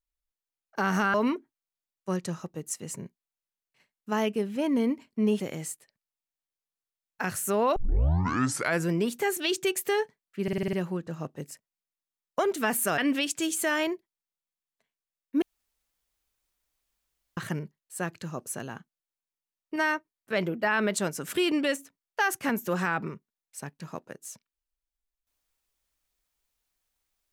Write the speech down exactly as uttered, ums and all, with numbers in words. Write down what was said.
Aha, um? wollte Hoppitz wissen. Weil Gewinnen nicht ist. Ach so? Ist also nicht das Wichtigste? wiederholte Hoppitz. Und was soll dann wichtig sein? Machen, sagte Hopsala. Na, wenn du damit schon zufrieden bist, das kannst du haben, sagte Hoppitz.